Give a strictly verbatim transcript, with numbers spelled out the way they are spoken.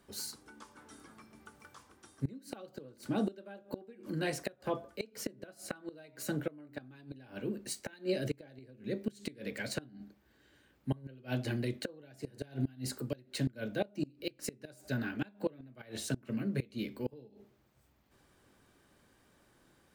New south वेल्समा बुधबार covid उन्नाइस का थप एक सय दस सामुदायिक संक्रमणका मामिलाहरू स्थानीय अधिकारीहरूले पुष्टि गरेका छन्। मंगलबार झण्डै चौरासी हजार मानिसको परीक्षण गर्दा ती एक सय दस जनामा कोरोना भाइरस संक्रमण भेटिएको हो।